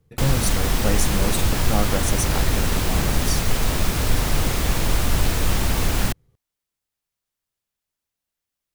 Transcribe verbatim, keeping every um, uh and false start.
To illustrate place most of the progress as active components.